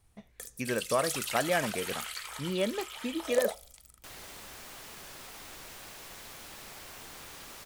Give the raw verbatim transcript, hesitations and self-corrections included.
இதில் துறைக்கு கல்யாணம் கேட்குறான். நீ என்ன கிழிக்கிற?